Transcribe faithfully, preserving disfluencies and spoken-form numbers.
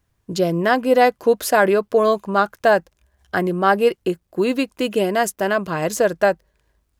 जेन्ना गिरायक खूब साडयो पळोवंक मागतात आनी मागीर एक्कूय विकती घेनासतना भायर सरतात,